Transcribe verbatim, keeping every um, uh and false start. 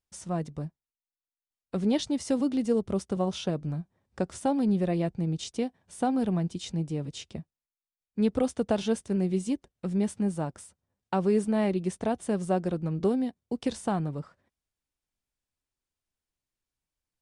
свадьбы. Внешне все выглядело просто волшебно, как в самой невероятной мечте самой романтичной девочки. Не просто торжественный визит в местный ЗАГС, а выездная регистрация в загородном доме у Кирсановых,